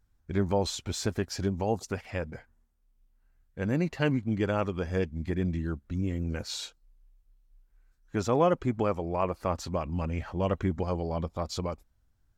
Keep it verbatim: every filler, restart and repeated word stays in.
It involves specifics. It involves the head. And anytime you can get out of the head and get into your beingness, because a lot of people have a lot of thoughts about money. A lot of people have a lot of thoughts about